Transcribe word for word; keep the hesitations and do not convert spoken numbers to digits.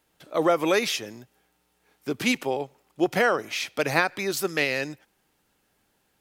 a revelation, the people will perish. But happy is the man